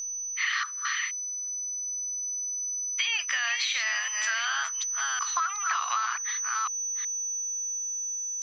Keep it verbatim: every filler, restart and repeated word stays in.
这个选择呃荒岛啊。